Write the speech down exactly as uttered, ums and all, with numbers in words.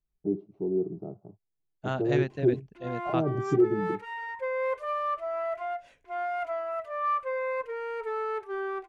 içmiş oluyorum zaten. Ha, evet evet evet haklısın.